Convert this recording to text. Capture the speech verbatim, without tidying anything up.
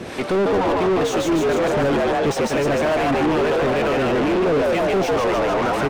Y todo con motivo de su internacional que se celebrará el veintiuno de febrero de mil novecientos noventa y uno.